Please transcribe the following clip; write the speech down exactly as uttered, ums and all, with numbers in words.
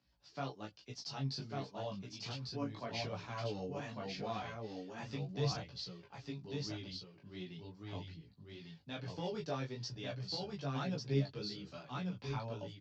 felt like it's time to move on, but you just weren't quite sure how or when or why. I think this episode, I think will really, really help you. Really. Now, before we dive into the episode, I'm a big believer in the power of